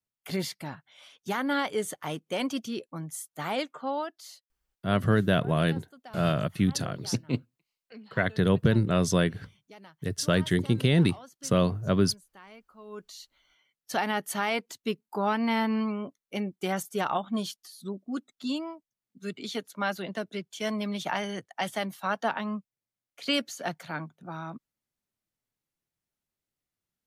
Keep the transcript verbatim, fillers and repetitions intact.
Krishka, Jana is Identity und Style Coach. I've heard that line uh, a few times. Cracked it open. I was like, it's like drinking candy. So I was Style Coach zu einer Zeit begonnen, in der es dir auch nicht so gut ging, würde ich jetzt mal so interpretieren, nämlich als, als dein Vater an Krebs erkrankt war.